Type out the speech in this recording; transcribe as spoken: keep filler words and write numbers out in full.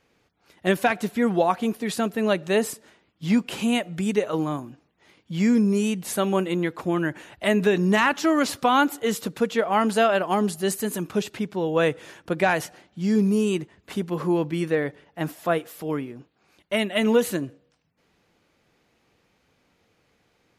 And in fact, if you're walking through something like this, you can't beat it alone. You need someone in your corner. And the natural response is to put your arms out at arm's distance and push people away. But guys, you need people who will be there and fight for you. And and listen,